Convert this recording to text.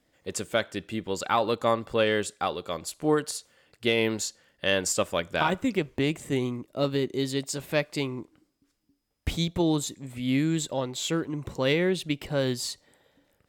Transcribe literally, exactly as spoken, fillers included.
It's affected people's outlook on players, outlook on sports, games, and stuff like that. I think a big thing of it is it's affecting people's views on certain players because